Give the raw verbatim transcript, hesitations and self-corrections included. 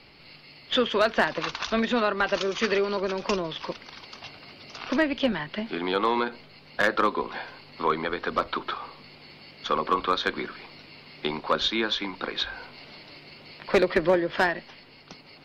Su, su, alzatevi. Non mi sono armata per uccidere uno che non conosco. Come vi chiamate? Il mio nome è Drogone. Voi mi avete battuto. Sono pronto a seguirvi, in qualsiasi impresa. Quello che voglio fare